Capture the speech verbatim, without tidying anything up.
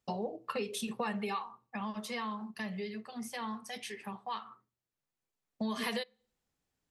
头可以替换掉，然后这样感觉就更像在纸上画。我还在